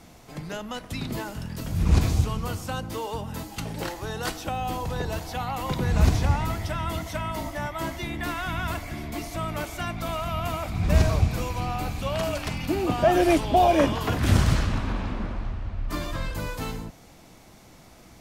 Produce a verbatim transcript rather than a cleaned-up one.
Una mattina mi sono alzato, oh bella ciao, bella ciao, bella ciao, ciao, ciao. Una mattina mi sono alzato e ho trovato l'invasore. Enemy spotted!